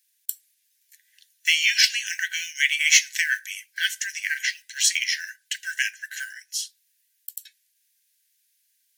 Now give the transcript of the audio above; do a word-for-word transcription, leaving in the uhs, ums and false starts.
They usually undergo radiation therapy after the actual procedure to prevent recurrence.